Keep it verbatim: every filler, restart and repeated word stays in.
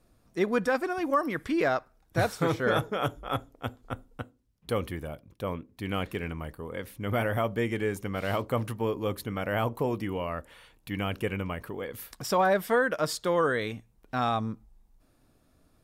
It would definitely warm your pee up. That's for sure. Don't do that. Don't. Do not get in a microwave. No matter how big it is, no matter how comfortable it looks, no matter how cold you are, do not get in a microwave. So I have heard a story. Um,